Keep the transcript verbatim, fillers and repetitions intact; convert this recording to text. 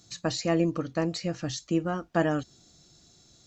especial importància festiva per als